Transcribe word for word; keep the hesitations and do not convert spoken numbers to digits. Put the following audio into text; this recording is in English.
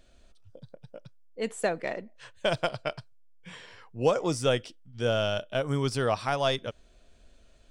It's so good. What was like the, I mean, was there a highlight of